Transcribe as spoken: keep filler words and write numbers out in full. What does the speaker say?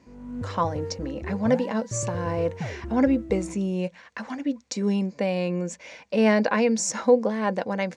calling to me. I want to be outside. I want to be busy. I want to be doing things. And I am so glad that when I'm